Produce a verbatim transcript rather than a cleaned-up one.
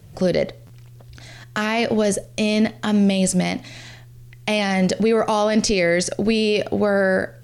included. I was in amazement and we were all in tears. We were